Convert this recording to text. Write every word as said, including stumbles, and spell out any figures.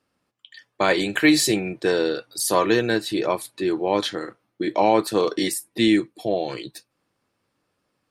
By increasing the salinity of the water, we alter its dew point.